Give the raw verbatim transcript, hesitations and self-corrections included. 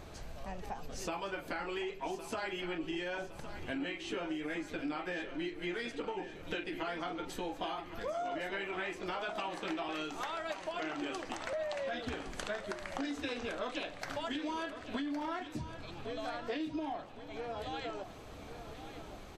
and family. Some of the family outside even here, and make sure we raised another, we, we raised about thirty-five hundred so far. So we are going to raise another one thousand dollars for Amnesty. Thank you, thank you. Please stay here. Okay, we want, we want eight more.